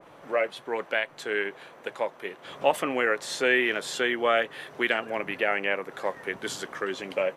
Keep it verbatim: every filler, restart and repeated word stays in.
ropes brought back to the cockpit. Often we're at sea in a seaway, we don't want to be going out of the cockpit. This is a cruising boat.